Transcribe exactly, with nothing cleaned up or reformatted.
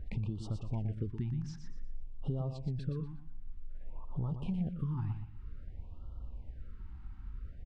can do such wonderful things? He asked himself. Why can't I?